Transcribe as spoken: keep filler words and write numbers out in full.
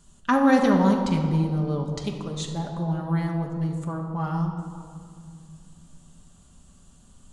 I rather liked him being a little ticklish about going around with me for a while.